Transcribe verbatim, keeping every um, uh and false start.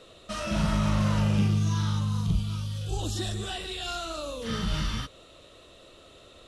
Bullshit Radio!